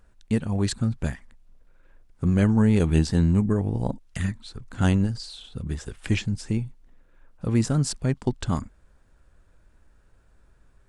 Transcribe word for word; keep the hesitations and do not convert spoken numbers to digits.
it always comes back. The memory of his innumerable acts of kindness, of his efficiency, of his unspiteful tongue.